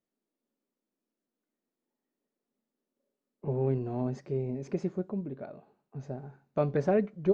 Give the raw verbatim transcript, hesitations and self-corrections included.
Uy, no, es que, es que sí fue complicado. O sea, para empezar, yo